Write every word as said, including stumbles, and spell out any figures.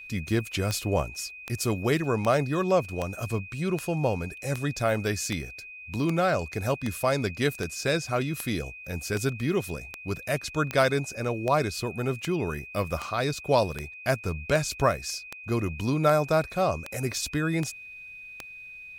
You give just once. It's a way to remind your loved one of a beautiful moment every time they see it. Blue Nile can help you find the gift that says how you feel and says it beautifully, with expert guidance and a wide assortment of jewelry of the highest quality at the best price. Go to Blue Nile dot com and experience